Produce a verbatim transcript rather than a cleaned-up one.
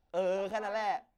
เออแค่นั้นแหละ